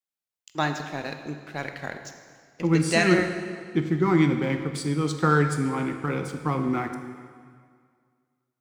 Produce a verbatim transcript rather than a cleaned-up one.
Lines of credit and credit cards. I If the would assume debtor if you're going into bankruptcy, those cards and line of credits are probably not